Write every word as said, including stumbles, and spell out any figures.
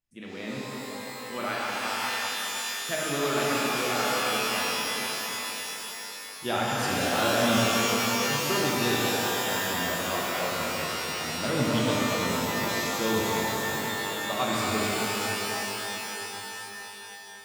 You gonna win? What I Kevin Willard, I think yeah, I can see that. I mean, he certainly did. I don't think he was so obviously.